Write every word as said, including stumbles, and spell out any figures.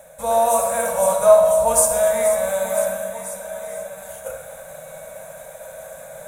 خدا حسینه